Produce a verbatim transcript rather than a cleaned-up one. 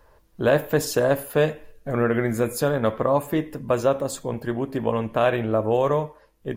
La F S F è un'organizzazione no profit basata su contributi volontari in lavoro,